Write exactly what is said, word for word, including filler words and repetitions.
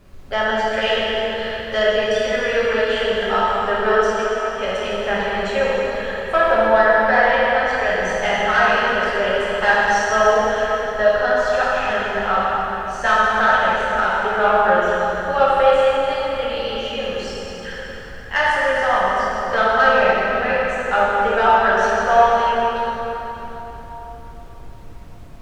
demonstrating the deterioration of the road safety in twenty twenty-two. Furthermore, credit constraints and high interest rates have slowed the construction of some projects of developers who are facing liquidity issues. As a result, the higher rates of developers falling